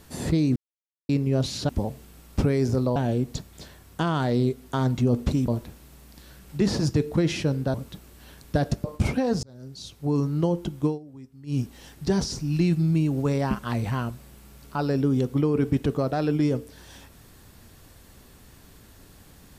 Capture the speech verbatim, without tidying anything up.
favor in your sight. Praise the Lord. I and your people. This is the question that that presence will not go with me. Just leave me where I am. Hallelujah. Glory be to God. Hallelujah.